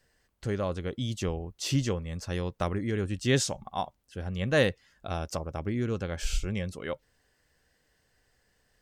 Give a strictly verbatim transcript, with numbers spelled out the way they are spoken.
推到这个一九七九年才由 W 一二六去接手嘛，啊，所以它年代呃早了 W 一二六大概十年左右。